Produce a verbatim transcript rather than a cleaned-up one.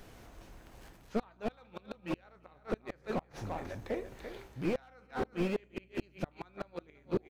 So అందువల్ల ముందు BRS అర్థం చేసుకోవాలంటే బీఆర్ఎస్ బీజేపీకి సంబంధము లేదు.